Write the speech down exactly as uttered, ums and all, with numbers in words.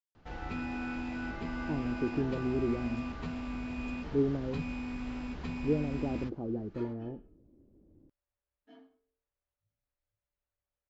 ออกหนังสือพิมพ์วันนี้หรือยังรู้ไหมเรื่องนั้นกลายเป็นข่าวใหญ่ไปแล้ว